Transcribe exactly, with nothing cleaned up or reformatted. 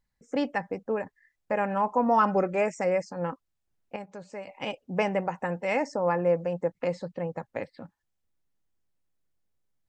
frita, fritura, pero no como hamburguesa y eso, no. Entonces, eh, venden bastante eso, vale veinte pesos, treinta pesos.